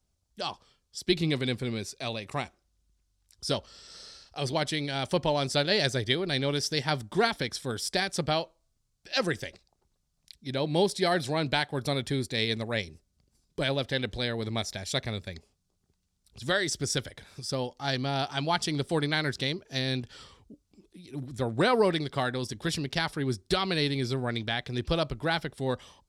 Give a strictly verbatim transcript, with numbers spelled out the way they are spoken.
Oh, speaking of an infamous L A crime. So I was watching uh, football on Sunday, as I do, and I noticed they have graphics for stats about everything. You know, most yards run backwards on a Tuesday in the rain by a left-handed player with a mustache, that kind of thing. It's very specific. So I'm uh, I'm watching the 49ers game, and they're railroading the Cardinals, and Christian McCaffrey was dominating as a running back, and they put up a graphic for